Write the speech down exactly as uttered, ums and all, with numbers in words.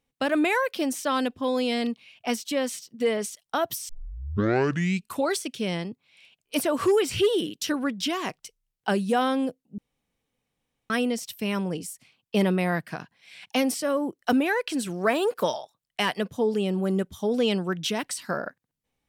But Americans saw Napoleon as just this upstanding Corsican. And so who is he to reject a young, finest families in America? And so Americans rankle at Napoleon when Napoleon rejects her.